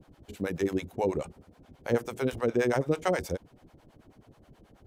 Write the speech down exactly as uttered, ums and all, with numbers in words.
finish my daily quota. I have to finish my daily, I have no choice.